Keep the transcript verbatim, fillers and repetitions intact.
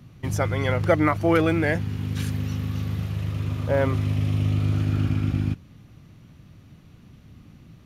in something, and I've got enough oil in there. Um,